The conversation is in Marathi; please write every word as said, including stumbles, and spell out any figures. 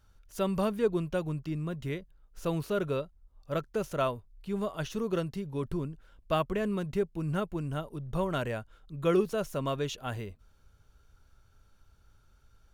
संभाव्य गुंतागुंतींमध्ये, संसर्ग, रक्तस्राव किंवा अश्रूग्रंथी गोठून पापण्यांमध्ये पुन्हा पुन्हा उद्भवणाऱ्या गळूचा समावेश आहे.